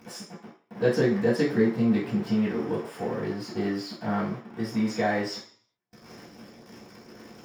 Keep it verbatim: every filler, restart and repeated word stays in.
that's a that's a great thing to continue to look for. Is is um, is these guys